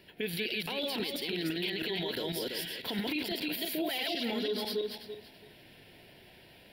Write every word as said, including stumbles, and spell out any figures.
with the ultimate in mechanical models, completed with full action models.